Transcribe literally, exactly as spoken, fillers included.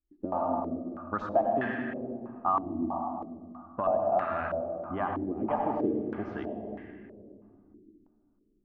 um, respected. Um, but uh, yeah, I guess we'll see. We'll see.